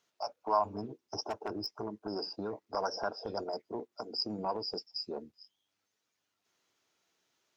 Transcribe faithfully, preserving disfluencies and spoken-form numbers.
Actualment està prevista l'ampliació de la xarxa de metro amb cinc noves estacions.